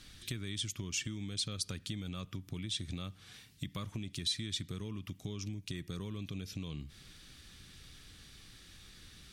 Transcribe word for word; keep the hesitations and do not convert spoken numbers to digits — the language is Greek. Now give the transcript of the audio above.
και δεήσεις του Οσίου μέσα στα κείμενά του πολύ συχνά υπάρχουν οικεσίες υπερόλου του κόσμου και υπερόλων των εθνών.